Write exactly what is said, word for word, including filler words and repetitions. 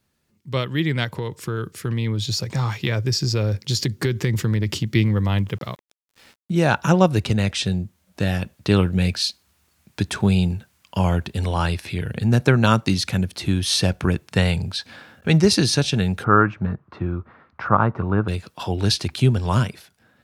But reading that quote for, for me was just like, ah, oh, yeah, this is a just a good thing for me to keep being reminded about. Yeah, I love the connection that Dillard makes between art and life here, and that they're not these kind of two separate things. I mean, this is such an encouragement to try to live a holistic human life.